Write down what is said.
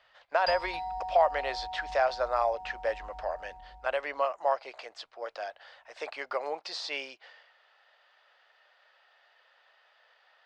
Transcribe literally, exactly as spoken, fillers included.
Not every apartment is a two thousand dollar two-bedroom apartment. Not every market can support that. I think you're going to see